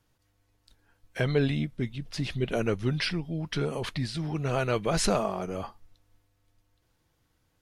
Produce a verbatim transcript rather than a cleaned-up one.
Emily begibt sich mit einer Wünschelrute auf die Suche nach einer Wasserader.